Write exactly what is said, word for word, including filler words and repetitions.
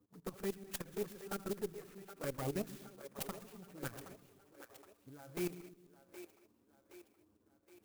το Facebook σε βρίσκει ένα το ίδιο διαφήμιση που έβαλε, αυτό είναι μεγάλο. Δηλαδή,